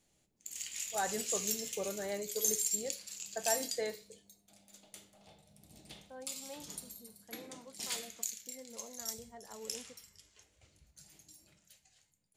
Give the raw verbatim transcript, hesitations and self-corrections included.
وقاعدين فاضيين من كورونا يعني شغل كتير، فتعالي نسافر. طيب ماشي، خلينا نبص على التفاصيل اللي قلنا عليها الاول. انت